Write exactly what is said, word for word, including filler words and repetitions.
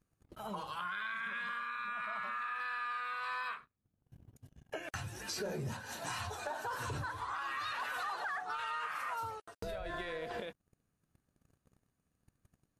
최악이다. 야 이게